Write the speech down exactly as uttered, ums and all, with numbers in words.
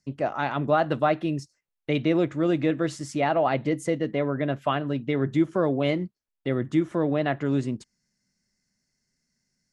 think uh, I, I'm glad the Vikings, they, they looked really good versus Seattle. I did say that they were going to finally, they were due for a win. They were due for a win after losing two